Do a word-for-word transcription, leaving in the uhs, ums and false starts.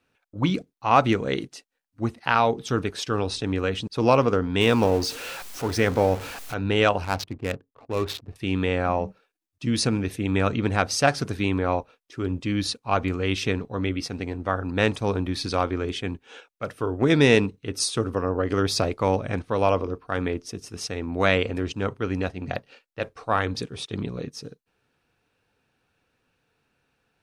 We ovulate without sort of external stimulation. So a lot of other mammals, for example, a male has to get close to the female, do something to the female, even have sex with the female to induce ovulation, or maybe something environmental induces ovulation. But for women, it's sort of on a regular cycle. And for a lot of other primates, it's the same way. And there's no really nothing that that primes it or stimulates it.